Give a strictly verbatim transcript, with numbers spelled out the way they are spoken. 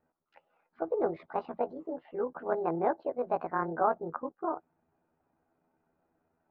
Verbindungssprecher für diesen Flug wurden der Mercury-Veteran Gordon Cooper